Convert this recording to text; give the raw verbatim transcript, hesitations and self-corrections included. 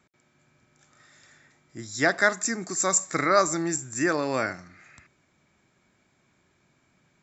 я картинку со стразами сделала